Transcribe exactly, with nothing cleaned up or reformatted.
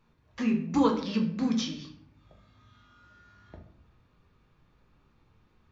Ты бот ебучий.